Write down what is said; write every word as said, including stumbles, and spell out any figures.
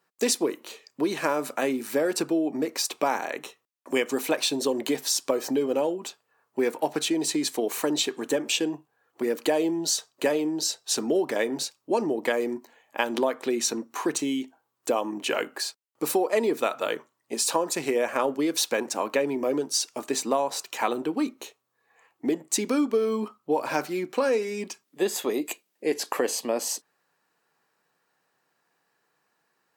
This week, we have a veritable mixed bag. We have reflections on gifts both new and old. We have opportunities for friendship redemption. We have games, games, some more games, one more game, and likely some pretty dumb jokes. Before any of that though, it's time to hear how we have spent our gaming moments of this last calendar week. Minty Boo Boo, what have you played? This week, it's Christmas.